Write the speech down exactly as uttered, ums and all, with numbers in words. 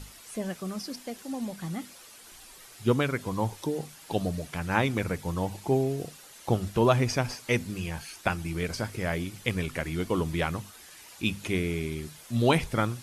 ¿Se reconoce usted como mocaná? Yo me reconozco como mocaná y me reconozco con todas esas etnias tan diversas que hay en el Caribe colombiano y que muestran